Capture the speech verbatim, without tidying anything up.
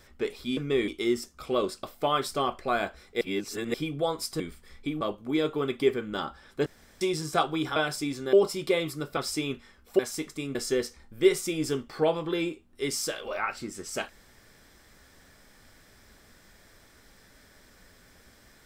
but he move is close. A five-star player he is, and he wants to move. He, well, we are going to give him that. The seasons that we have last season, forty games in the first scene, sixteen assists. This season probably is, well, actually it's the second.